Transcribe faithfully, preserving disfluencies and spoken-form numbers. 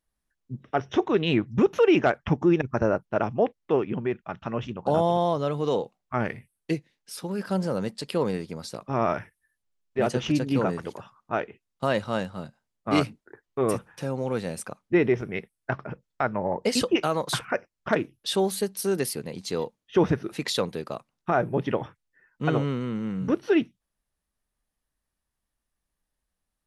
あ、特に物理が得意な方だったら、もっと読める、あ、楽しいのかなと思ああ、なるほど。う。はい。え、そういう感じなんだ。めっちゃ興味出てきました。はい。で、めあとちゃくちゃ心理興味出てきた。学とか。はい。はいはいはい。あ、え、うん。絶対おもろいじゃないですか。でですね、なんか、あの、え、しょ、一、あの、しょはい、はい、小説ですよね、一応。小説。フィクションというか。はい、もちろん。うんうんあの、うんうん。物理